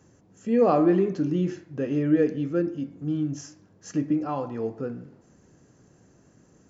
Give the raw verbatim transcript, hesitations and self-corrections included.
few are willing to leave the area even it means sleeping out in the open